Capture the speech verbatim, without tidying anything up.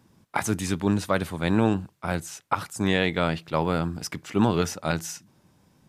Also diese bundesweite Verwendung als achtzehnjähriger, ich glaube, es gibt Schlimmeres als